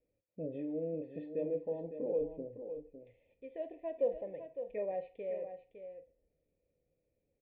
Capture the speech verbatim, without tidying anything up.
de um sistema econômico para o outro. Isso é outro fator também, que eu acho que é